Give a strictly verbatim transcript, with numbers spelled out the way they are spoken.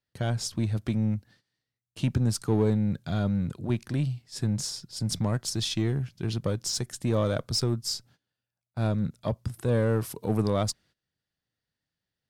podcast. We have been keeping this going um, weekly since since March this year. There's about sixty odd episodes um, up there f- over the last